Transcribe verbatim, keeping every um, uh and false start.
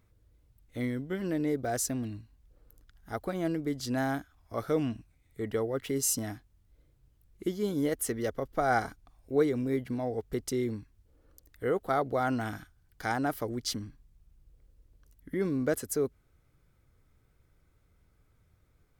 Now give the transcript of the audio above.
Nwieber nnɔn ebiasa mu no, akwannya no bɛgyina ɔha mu aduɔwɔtwe asia. Eyi nyɛ tebea papa a wɔyɛ mu adwuma wɔ petee mu. Ɛrekɔ aboa ano a kaa na fa wo kyim. Wim bɛtetew